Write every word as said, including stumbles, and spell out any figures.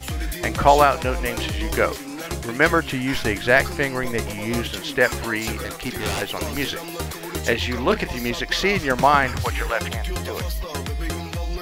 and call out note names as you go. Remember to use the exact fingering that you used in step three and keep your eyes on the music. As you look at the music, see in your mind what your left hand is doing.